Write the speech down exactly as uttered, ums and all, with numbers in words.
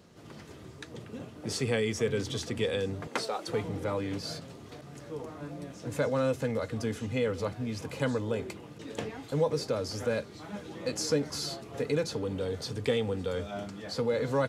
You see how easy it is just to get in, start tweaking values. In fact, one other thing that I can do from here is I can use the camera link. And what this does is that it syncs the editor window to the game window. So wherever I